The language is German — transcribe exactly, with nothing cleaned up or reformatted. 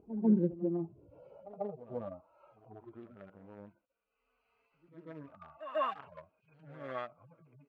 Ein anderes Thema.